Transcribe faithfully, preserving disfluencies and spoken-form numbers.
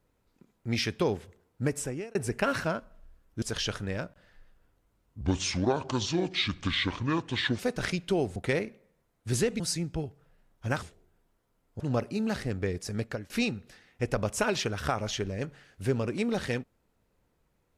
מי שטוב מצייר את זה ככה, זה צריך לשכנע. בצורה כזאת שתשכנע את השופט הכי טוב, אוקיי? וזה בדיוק עושים פה. אנחנו מראים לכם בעצם, מקלפים את הבצל של החרא שלהם, ומראים לכם